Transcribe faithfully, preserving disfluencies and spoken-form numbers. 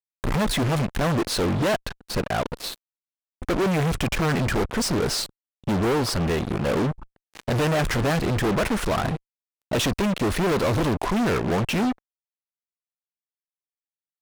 "Perhaps you haven't found it so yet," said Alice. "But when you have to turn into a chrysalis, you will someday, you know, and then after that into a butterfly, I should think you'll feel it a little queer, won't you?"